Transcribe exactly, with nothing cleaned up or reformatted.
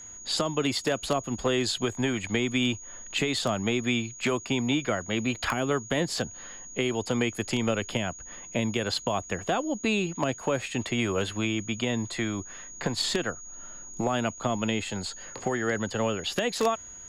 somebody steps up and plays with Nuge. Maybe Chason, maybe Joakim Nygard, maybe Tyler Benson able to make the team out of camp and get a spot there. That will be my question to you as we begin to consider lineup combinations for your Edmonton Oilers. Thanks a lot.